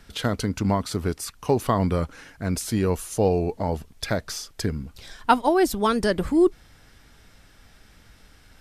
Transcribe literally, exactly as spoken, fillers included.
Chatting to Marksovitz, co-founder and C F O of Tex, Tim. I've always wondered who